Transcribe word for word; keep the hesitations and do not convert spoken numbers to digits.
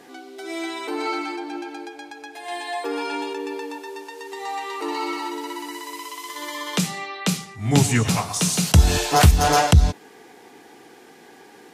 Move your house.